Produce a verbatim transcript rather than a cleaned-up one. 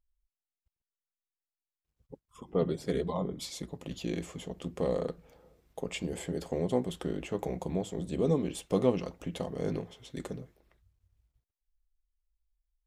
Faut pas baisser les bras, même si c'est compliqué. Faut surtout pas continuer à fumer trop longtemps parce que tu vois, quand on commence, on se dit bah non, mais c'est pas grave, j'arrête plus tard. Bah non, ça c'est des conneries.